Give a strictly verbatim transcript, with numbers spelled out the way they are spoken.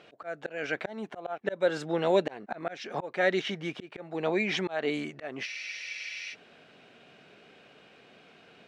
و کاتدرێژەکانی تەلاق لە بەرزبوونەوەدان. ئەمەش هۆکارێکی دیکەی کەمبوونەوەی ژمارەی دانیش